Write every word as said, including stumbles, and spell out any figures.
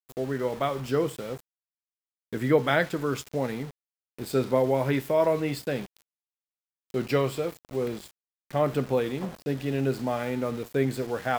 before we go, about Joseph. If you go back to verse twenty, it says, but while he thought on these things. So Joseph was contemplating, thinking in his mind on the things that were happening